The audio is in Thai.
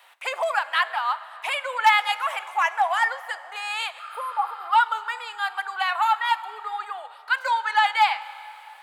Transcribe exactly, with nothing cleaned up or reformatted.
พี่พูดแบบนั้นเหรอพี่ดูแลไงก็เห็นขวัญบอกว่ารู้สึกดีพูดบอกคนอื่นว่ามึงไม่มีเงินมาดูแลพ่อแม่กูดูอยู่ก็ดูไปเลยเด็